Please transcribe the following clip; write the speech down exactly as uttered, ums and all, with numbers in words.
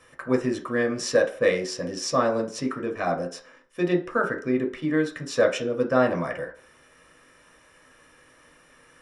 with his grim, set face and his silent, secretive habits, fitted perfectly to Peter's conception of a dynamiter.